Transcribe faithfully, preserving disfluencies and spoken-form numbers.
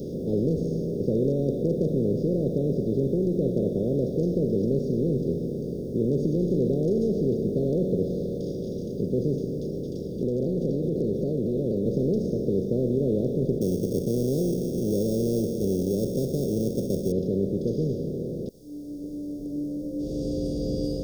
al mes. O sea, yo le daba cuota financiera a cada institución pública para pagar las cuentas del mes siguiente. Y el mes siguiente les daba unos y les quitaba otros. Entonces, logramos salir de que el Estado viviera de mes a mes, a que el Estado viviera ya con su planificación anual y haya una disponibilidad escasa y una capacidad de planificación.